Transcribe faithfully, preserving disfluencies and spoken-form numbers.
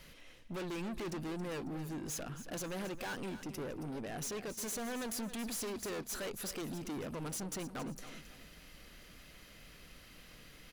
hvor længe bliver det ved med at udvide sig? Altså, hvad har det gang i, det der univers, ikke? Og så, så havde man sådan dybest set uh, tre forskellige idéer, hvor man sådan tænkte, om